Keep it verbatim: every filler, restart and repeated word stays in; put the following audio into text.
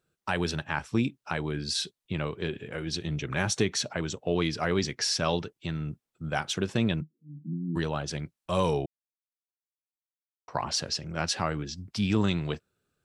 I was an athlete. I was, you know, I was in gymnastics. I was always, I always excelled in that sort of thing, and realizing, oh, processing, that's how I was dealing with